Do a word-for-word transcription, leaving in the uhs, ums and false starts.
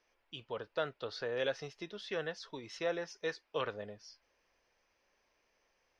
Y por tanto sede de las instituciones judiciales es Órdenes.